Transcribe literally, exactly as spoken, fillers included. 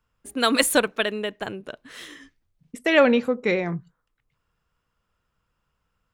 No me sorprende tanto. Este era un hijo que